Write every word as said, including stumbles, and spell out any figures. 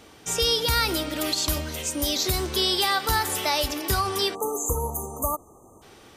Я не грущу, снежинки, я вас таить в дом не пущу.